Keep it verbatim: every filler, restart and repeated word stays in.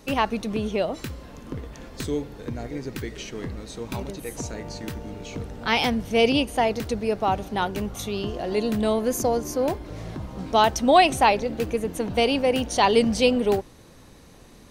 Very happy to be here. So, Nagin is a big show, you know, so how it much is. It excites you to do this show? I am very excited to be a part of Nagin three, a little nervous also, but more excited because it's a very, very challenging role.